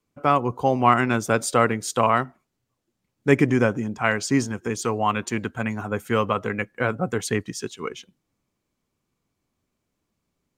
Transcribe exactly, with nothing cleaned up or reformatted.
out with Cole Martin as that starting star. They could do that the entire season if they so wanted to, depending on how they feel about their about their safety situation.